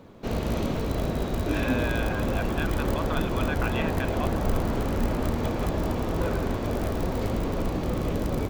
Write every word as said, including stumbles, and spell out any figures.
الافلام الفتره اللي بقول لك عليها كان